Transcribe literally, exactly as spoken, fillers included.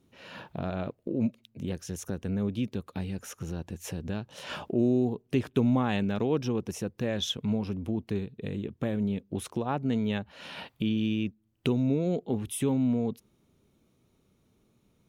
у, як це сказати, не у діток, а як сказати це, да? У тих, хто має народжуватися, теж можуть бути певні ускладнення, і тому в цьому